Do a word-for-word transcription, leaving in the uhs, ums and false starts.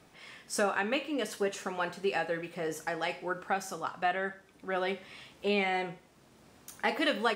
So I'm making a switch from one to the other because I like WordPress a lot better, really. And I could have like